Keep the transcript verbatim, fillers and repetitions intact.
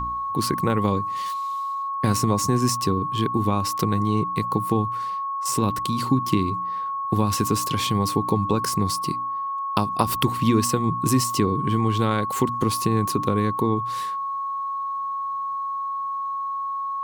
kusek narvali. A já jsem vlastně zjistil, že u vás to není jako o sladký chuti, u vás je to strašně moc o komplexnosti. A, a v tu chvíli jsem zjistil, že možná jak furt prostě něco tady jako